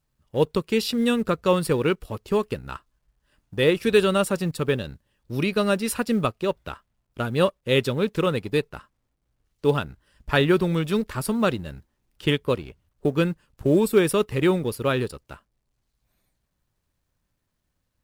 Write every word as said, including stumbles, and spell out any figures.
어떻게 십 년 가까운 세월을 버텨왔겠나. 내 휴대전화 사진첩에는 우리 강아지 사진밖에 없다 라며 애정을 드러내기도 했다. 또한 반려동물 중 다섯 마리는 길거리 혹은 보호소에서 데려온 것으로 알려졌다.